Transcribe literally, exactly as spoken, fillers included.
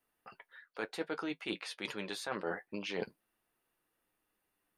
but typically peaks between December and June.